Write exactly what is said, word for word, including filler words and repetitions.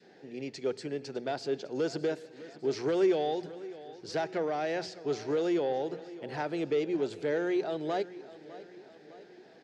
You need to go tune into the message. Elizabeth was really old. Zacharias was really old, and having a baby was very unlikely.